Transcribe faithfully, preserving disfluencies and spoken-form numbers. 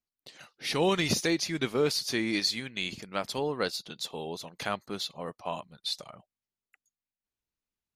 Shawnee State University is unique in that all residence halls on campus are apartment style.